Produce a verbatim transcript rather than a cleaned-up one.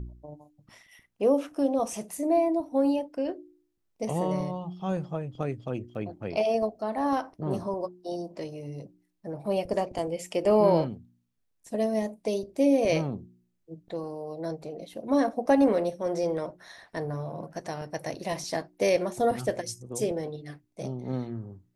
洋服の説明の翻訳であすね。あ、はいはいはいはいはいはい。英語から日うん、本語にというあの翻訳だったんですけど、うん、それをやっていて、うん、えっと、なんて言うんでしょう。まあ、他にも日本人の、あの方々いらっしゃって、まあ、そのなる人たちとチほど。ームになって、うん、うん、